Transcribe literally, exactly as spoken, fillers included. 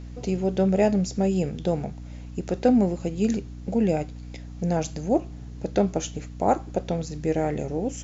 его дом рядом с моим домом. И потом мы выходили гулять в наш двор, потом пошли в парк, потом забирали Русу.